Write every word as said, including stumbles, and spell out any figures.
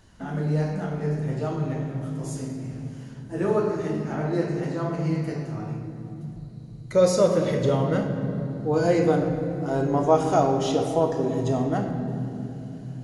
عمليات عمليات الحجام اللي احنا مختصين فيها. أدوات عمليات الحجامة هي كالتالي: كاسات الحجامة، وأيضا المضخة أو الشفاط للحجامة،